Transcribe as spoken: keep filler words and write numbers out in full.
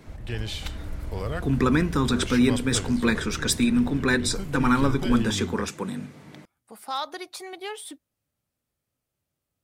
Complementa els expedients més complexos que estiguin incomplets demanant la documentació corresponent.